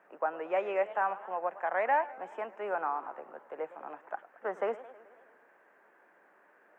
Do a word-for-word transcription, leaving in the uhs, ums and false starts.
Y cuando ya llegué, estábamos como por carrera, me siento y digo, no, no tengo el teléfono, no está. Pensé que